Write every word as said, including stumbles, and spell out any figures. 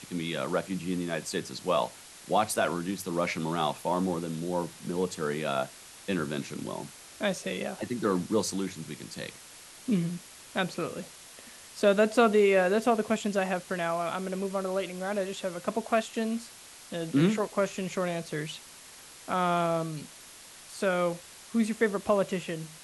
can be a refugee in the United States as well. Watch that reduce the Russian morale far more than more military uh, intervention will. I see, yeah. I think there are real solutions we can take. Mm-hmm. Absolutely. So that's all the uh, that's all the questions I have for now. I'm going to move on to the lightning round. I just have a couple questions, uh, mm-hmm. short questions, short answers. Um, so, who's your favorite politician?